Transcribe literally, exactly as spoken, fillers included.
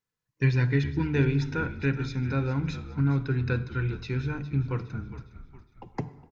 Des d'aquest punt de vista representa doncs una autoritat religiosa important.